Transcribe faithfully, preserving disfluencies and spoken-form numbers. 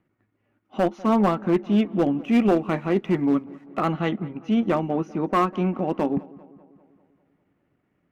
學生話佢知皇珠路係喺屯門，但係唔知有冇小巴經嗰度